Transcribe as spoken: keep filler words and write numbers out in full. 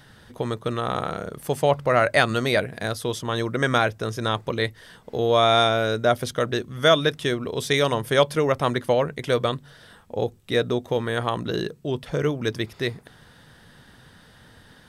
kommer kunna få fart på det här ännu mer, så som man gjorde med Mertens i Napoli, och därför ska det bli väldigt kul att se honom, för jag tror att han blir kvar i klubben och då kommer ju han bli otroligt viktig.